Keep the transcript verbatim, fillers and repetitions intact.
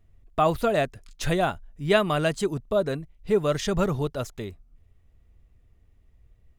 पावसाळ्यात छया या मालाचे उत्पादन हे वर्षभर होत असते.